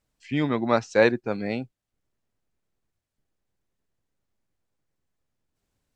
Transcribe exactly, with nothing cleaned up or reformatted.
Filme, alguma série também?